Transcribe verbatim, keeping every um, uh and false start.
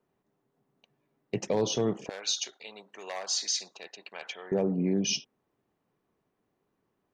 It also refers to any glossy synthetic material used